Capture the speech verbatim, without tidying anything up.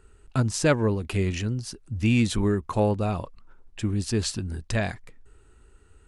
On several occasions, these were called out to resist an attack.